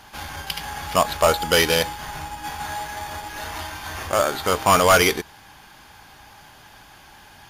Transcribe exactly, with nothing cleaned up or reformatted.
It's not supposed to be there. Right, I've just got to find a way to get this